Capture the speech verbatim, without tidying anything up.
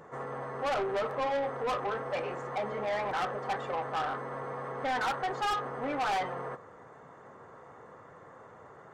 We're a local Fort Worth-based engineering and architectural firm. Here in our print shop, we run